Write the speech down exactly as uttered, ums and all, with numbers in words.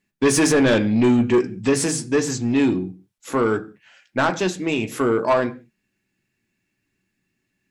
This isn't a new, this is, this is new for not just me, for our